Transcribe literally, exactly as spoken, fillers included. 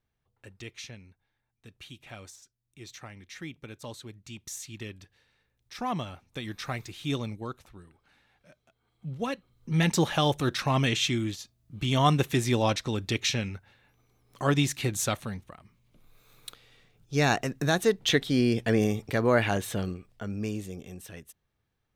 addiction that Peak House is trying to treat, but it's also a deep-seated trauma that you're trying to heal and work through. What mental health or trauma issues beyond the physiological addiction are these kids suffering from? Yeah, and that's a tricky, I mean, Gabor has some amazing insights.